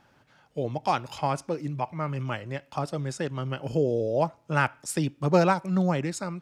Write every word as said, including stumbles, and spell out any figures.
โอ้เมื่อก่อนคอสเปอร์อินบ็อกซ์มาใหม่ๆเนี่ยคอสเปอร์เมสเซจมาใหม่โอ้โหหลักสิบเบอร์หลักหน่วยด้วยซ้ำ